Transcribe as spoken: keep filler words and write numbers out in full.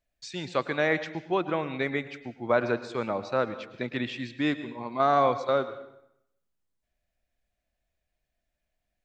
Sim, só que não é tipo podrão, não tem bem tipo com vários adicional, sabe? Tipo, tem aquele X B com normal, sabe?